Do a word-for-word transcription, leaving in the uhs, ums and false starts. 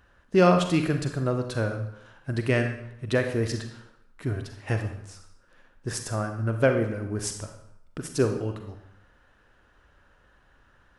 The Archdeacon took another turn, and again ejaculated, "Good heavens!" this time in a very low whisper, but still audible.